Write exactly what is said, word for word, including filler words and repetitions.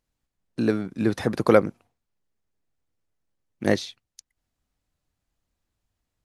اللي, اللي بتحب تاكلها منه. ماشي.